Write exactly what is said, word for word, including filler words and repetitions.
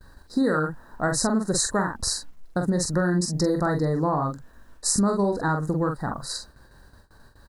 Here are some of the scraps of Miss Burns' day-by-day log, smuggled out of the workhouse.